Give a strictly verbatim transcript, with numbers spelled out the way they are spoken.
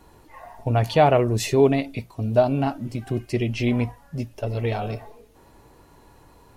Una chiara allusione e condanna di tutti i regimi dittatoriali.